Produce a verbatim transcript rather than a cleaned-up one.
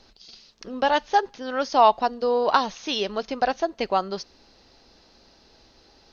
Imbarazzante, non lo so, quando... Ah sì, è molto imbarazzante quando